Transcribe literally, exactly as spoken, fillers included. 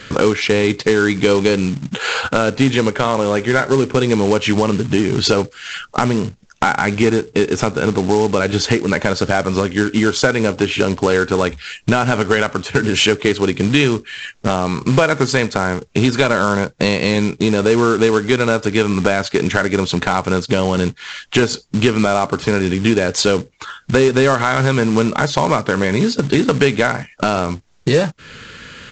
O'Shea, Terry Goga, and uh, T J McConnell. Like, you're not really putting them in what you want them to do. So, I mean, I, I get it. It's not the end of the world, but I just hate when that kind of stuff happens. Like, you're you're setting up this young player to, like, not have a great opportunity to showcase what he can do. Um, but at the same time, he's got to earn it. And, and, you know, they were they were good enough to give him the basket and try to get him some confidence going and just give him that opportunity to do that. So they, they are high on him. And when I saw him out there, man, he's a, he's a big guy. Um, yeah.